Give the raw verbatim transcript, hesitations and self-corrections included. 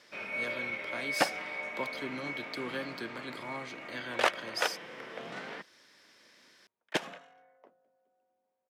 Ehrenpreis porte le nom de théorème de Malgrange-Ehrenpreis.